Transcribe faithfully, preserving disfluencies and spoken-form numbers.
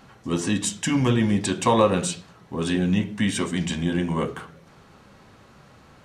with its two millimeter tolerance was a unique piece of engineering work.